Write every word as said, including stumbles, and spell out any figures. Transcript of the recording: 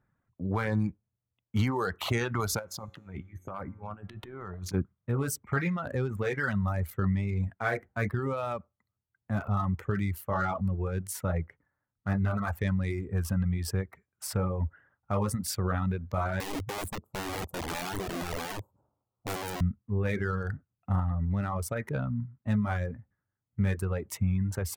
when you were a kid, was that something that you thought you wanted to do, or is it? It was pretty much, it was later in life for me. I, I grew up um, pretty far out in the woods. Like my, none of my family is into music. So I wasn't surrounded by um, later, um, when I was like, um, in my mid to late teens, I